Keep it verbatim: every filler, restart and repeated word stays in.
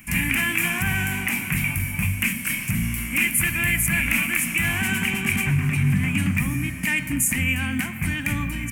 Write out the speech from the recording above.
And I know it's a great sign of this girl. You'll hold me tight and say our love will